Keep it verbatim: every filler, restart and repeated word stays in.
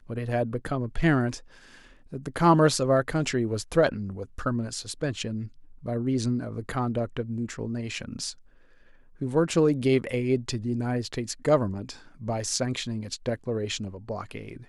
when it had become apparent that the commerce of our country was threatened with permanent suspension by reason of the conduct of neutral nations, who virtually gave aid to the United States government by sanctioning its declaration of a blockade.